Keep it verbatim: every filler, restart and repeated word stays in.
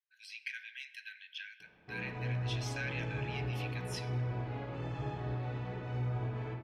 così gravemente danneggiata da rendere necessaria la riedificazione.